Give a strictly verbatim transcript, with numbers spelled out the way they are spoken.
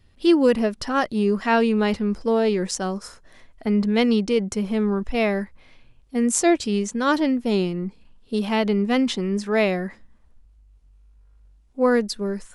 He would have taught you how you might employ yourself, and many did to him repair, and certes not in vain, he had inventions rare. Wordsworth.